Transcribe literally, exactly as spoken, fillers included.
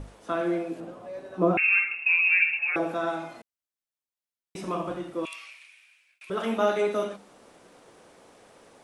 sa aming mga ka sa mga kapatid ko. Malaking bagay ito.